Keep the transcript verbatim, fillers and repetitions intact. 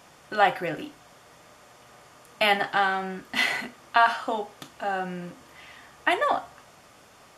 like really. And um, I hope, um, I know